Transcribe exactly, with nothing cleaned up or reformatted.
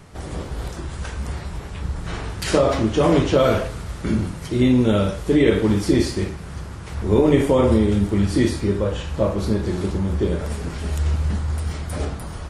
Ta ključavničar in uh, trije policisti v uniformi in policist, ki je pač ta posnetek dokumentiran.